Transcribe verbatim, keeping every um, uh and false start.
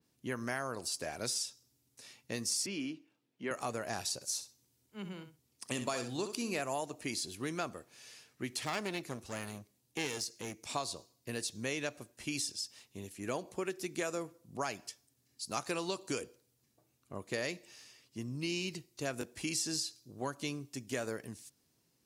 your marital status, and C, your other assets. Mm-hmm. And by looking at all the pieces, remember, retirement income planning is a puzzle, and it's made up of pieces. And if you don't put it together right, it's not going to look good, okay? You need to have the pieces working together and